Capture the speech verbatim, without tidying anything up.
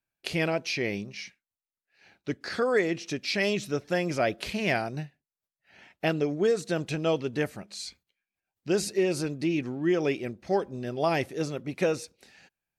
cannot change, the courage to change the things I can, and the wisdom to know the difference. This is indeed really important in life, isn't it? Because